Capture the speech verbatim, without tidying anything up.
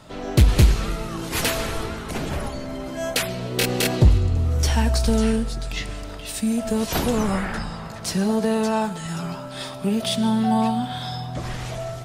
Tax the rich, feed the poor, till they're on their own, reach no more.